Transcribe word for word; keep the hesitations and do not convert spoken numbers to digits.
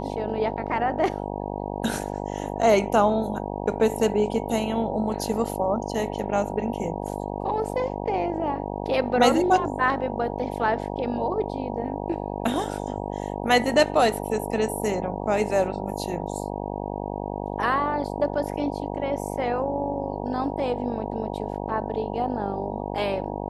Eu não ia com a cara dela. É, então eu percebi que tem um, um motivo forte é quebrar os brinquedos. Com certeza. Quebrou Mas minha depois... Barbie Butterfly, fiquei mordida. Mas e depois que vocês cresceram, quais eram os motivos? Ah, depois que a gente cresceu, não teve muito motivo pra briga, não. É,